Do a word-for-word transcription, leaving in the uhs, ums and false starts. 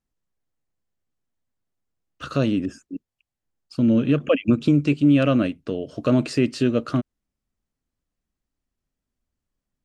高いですね。その、やっぱり無菌的にやらないと、他の寄生虫が感